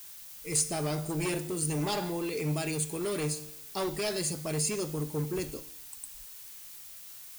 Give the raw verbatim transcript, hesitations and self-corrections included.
Estaban cubiertos de mármol en varios colores, aunque ha desaparecido por completo.